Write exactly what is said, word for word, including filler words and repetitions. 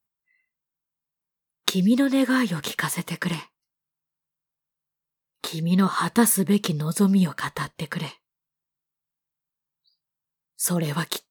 君の願いを聞かせてくれ。君の果たすべき望みを語ってくれ。それはきっ